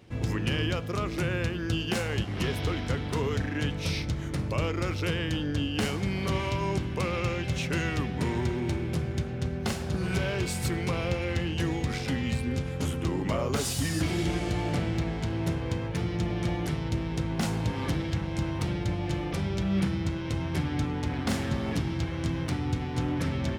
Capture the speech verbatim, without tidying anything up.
В ней отражение, есть только горечь, поражение. Но почему лезть в мою жизнь вздумалось ему?